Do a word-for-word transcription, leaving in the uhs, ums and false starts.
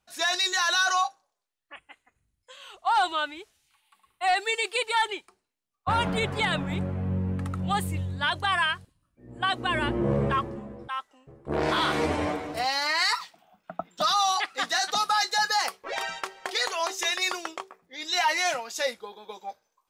ṣe nílé aláró. Ó mọ̀ mi èmi ni Gideoni ó dídí ẹ̀mí mo sì lágbára lágbára takun takun. Ẹ́ jọ ìjẹ́ tó bá jẹ́ bẹ́ẹ̀ kí ló ń ṣe nínú ilé ayé ìránṣẹ́ ìgangan gangan.